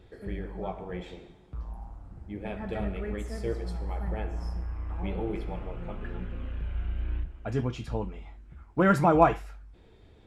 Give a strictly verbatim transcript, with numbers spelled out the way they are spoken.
for your cooperation. You have done a great service for my friends. We always want more company. I did what you told me. Where is my wife?